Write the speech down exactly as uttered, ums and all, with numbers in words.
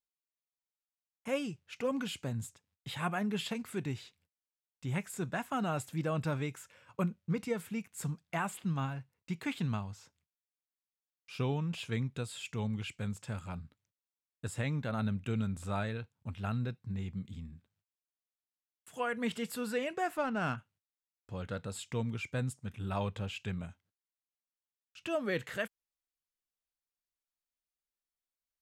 Hey, Sturmgespenst, ich habe ein Geschenk für dich. Die Hexe Befana ist wieder unterwegs und mit ihr fliegt zum ersten Mal die Küchenmaus. Schon schwingt das Sturmgespenst heran. Es hängt an einem dünnen Seil und landet neben ihnen. »Freut mich, dich zu sehen, Befana«, poltert das Sturmgespenst mit lauter Stimme. »Sturm weht kräftig.«